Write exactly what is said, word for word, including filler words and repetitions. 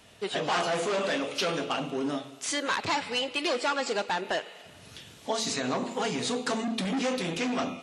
係馬太福音第六章嘅版本啊。是馬太福音第六章嘅這個版本。我時成日諗，哇！耶穌咁短嘅一段經文，